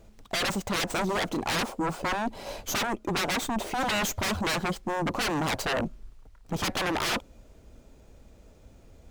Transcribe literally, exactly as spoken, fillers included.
dass ich tatsächlich auf den Aufruf hin schon überraschend viele Sprachnachrichten bekommen hatte. Ich habe dann im Auto